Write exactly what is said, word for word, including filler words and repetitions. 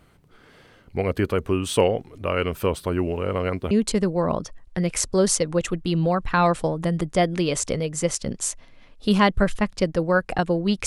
Många tittar på U S A, där är den första jorden redan ränta. New to the world, an explosive which would be more powerful than the deadliest in existence. He had perfected the work of a weak